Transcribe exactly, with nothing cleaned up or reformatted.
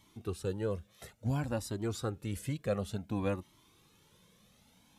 Señor. Guarda, Señor, santifícanos en tu verdad.